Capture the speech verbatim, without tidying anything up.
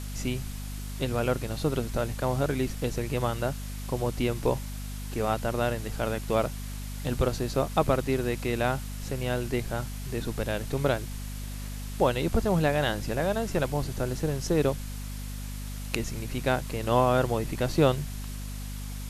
¿sí? El valor que nosotros establezcamos de release es el que manda como tiempo que va a tardar en dejar de actuar el proceso a partir de que la señal deja de superar este umbral. Bueno, y después tenemos la ganancia. La ganancia la podemos establecer en cero, que significa que no va a haber modificación